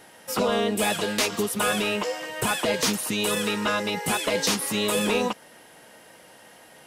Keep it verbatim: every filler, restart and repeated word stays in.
One, grab the ankles, mommy. Pop that juicy on me, mommy. Pop that juicy on me.